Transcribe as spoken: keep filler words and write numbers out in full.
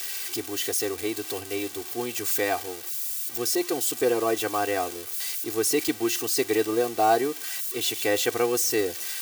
que busca ser o rei do torneio do Punho de Ferro. Você que é um super-herói de amarelo e você que busca um segredo lendário, este cast é para você.